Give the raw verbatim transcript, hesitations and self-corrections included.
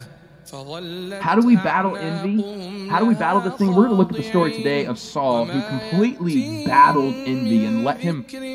How do we battle envy? How do we battle this thing? We're going to look at the story today of Saul, who completely battled envy and let him